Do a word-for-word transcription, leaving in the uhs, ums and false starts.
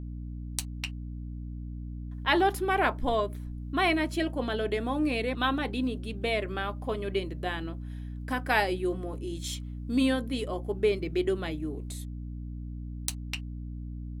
Alot mar apoth, ma en achiel kuom alode ma ong'ere ma madini gi ber ma konyo dend dhano, kaka yomo ich, miyo dhi oko bende bedo mayot.